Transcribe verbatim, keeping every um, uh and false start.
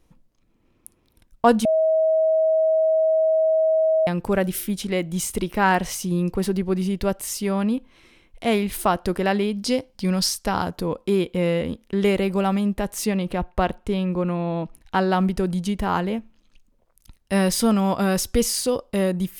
Oggi è ancora difficile districarsi in questo tipo di situazioni è il fatto che la legge di uno Stato e eh, le regolamentazioni che appartengono all'ambito digitale eh, sono eh, spesso eh, dif-